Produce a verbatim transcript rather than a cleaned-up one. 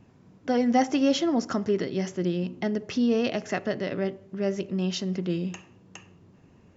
The investigation was completed yesterday and the P A accepted the re- resignation today.